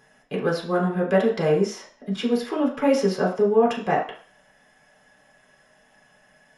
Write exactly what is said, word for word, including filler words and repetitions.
It was one of her better days, and she was full of praises of the water-bed.